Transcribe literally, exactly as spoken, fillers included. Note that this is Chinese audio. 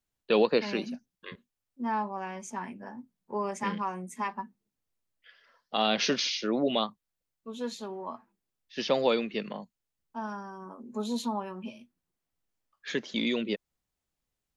对，我可以试一下。嗯，那我来想一个，我想好了，嗯、你猜吧。啊、呃，是食物吗？不是食物。是生活用品吗？嗯、呃，不是生活用品。是体育用品？